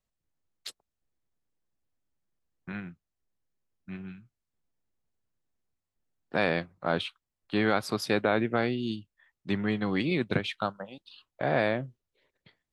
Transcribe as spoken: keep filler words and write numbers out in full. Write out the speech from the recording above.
Hum, uhum. É, acho que a sociedade vai diminuir drasticamente. É,